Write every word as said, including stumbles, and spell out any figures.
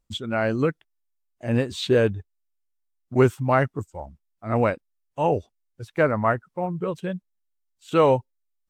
and I looked and it said, with microphone. And I went, oh, it's got a microphone built in. So